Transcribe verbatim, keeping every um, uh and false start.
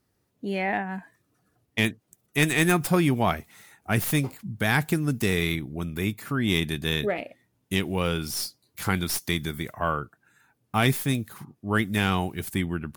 Yeah. And, and, and I'll tell you why. I think back in the day when they created it, right. it was kind of state of the art. I think right now, if they were to